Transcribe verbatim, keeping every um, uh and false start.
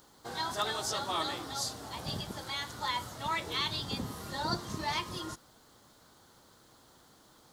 No, Tell no, me what no, subpar no, means. No. I think it's a math class. Snort, adding, and subtracting.